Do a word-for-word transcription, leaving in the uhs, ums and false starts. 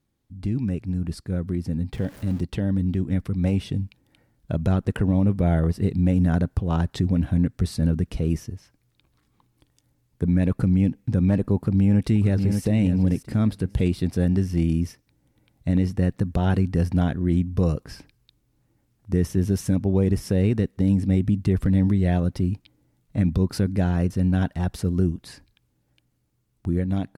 do make new discoveries and, inter- and determine new information about the coronavirus, it may not apply to one hundred percent of the cases. The medical, commun- the medical community has community a saying has when a it comes to patients and disease, and is that the body does not read books. This is a simple way to say that things may be different in reality, and books are guides and not absolutes. We are not